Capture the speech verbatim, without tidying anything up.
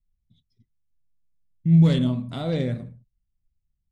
Bueno, a ver.